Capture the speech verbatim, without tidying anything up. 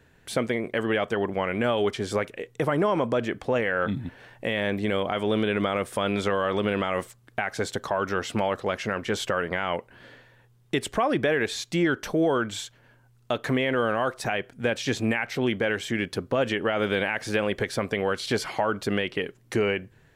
something everybody out there would want to know, which is like, if I know I'm a budget player mm-hmm. and, you know, I have a limited amount of funds or a limited amount of access to cards or a smaller collection, or I'm just starting out, it's probably better to steer towards a commander or an archetype that's just naturally better suited to budget rather than accidentally pick something where it's just hard to make it good